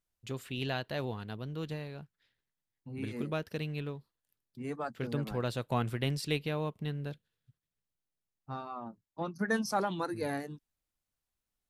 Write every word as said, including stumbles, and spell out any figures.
जो फील आता है वो आना बंद हो जाएगा। बिल्कुल ये बात करेंगे लोग। ये बात फिर तो है तुम भाई। थोड़ा सा कॉन्फिडेंस लेके आओ अपने अंदर। हाँ, कॉन्फिडेंस साला मर गया है।